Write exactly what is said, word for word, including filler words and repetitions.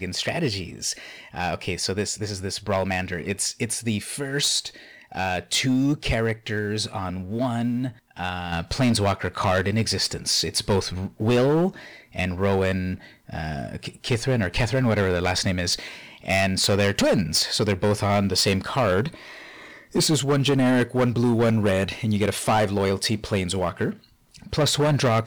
and strategies. Uh, okay, so this this is this Brawlmander. It's it's the first uh, two characters on one uh, Planeswalker card in existence. It's both Will and Rowan uh, Kithrin or Kethrin, whatever their last name is, and so they're twins. So they're both on the same card. This is one generic, one blue, one red, and you get a five loyalty Planeswalker. Plus one, draw a